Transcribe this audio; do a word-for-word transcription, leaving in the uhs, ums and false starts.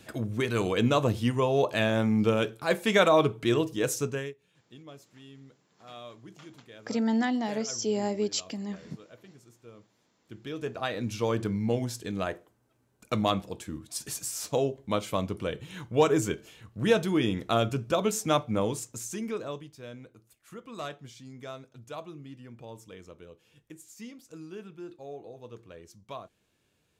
Widow, another hero, and uh, I figured out a build yesterday in my stream uh, with you together. Криминальная Россия, Овечкины. I think this is the, the build that I enjoy the most in like a month or two. It's, it's so much fun to play. What is it? We are doing uh, the double snub nose, single L B ten, triple light machine gun, double medium pulse laser build. It seems a little bit all over the place, but